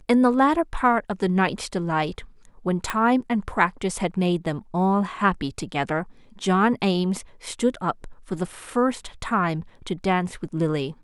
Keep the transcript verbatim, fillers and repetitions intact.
In the latter part of the night's delight, when time and practice had made them all happy together, John Ames stood up for the first time to dance with Lily.